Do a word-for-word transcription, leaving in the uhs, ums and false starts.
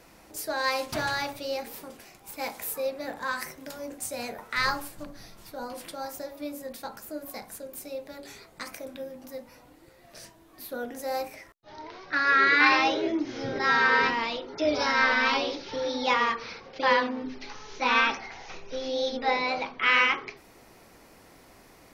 zwei, drei, vier, fünf, sechs, sieben, acht, neun, zehn, elf, zwölf, dreizehn, vierzehn, fünfzehn, sechzehn, siebzehn, achtzehn, neunzehn, zwanzig. eins, zwei, drei, vier, fünf, sechs, sieben, acht.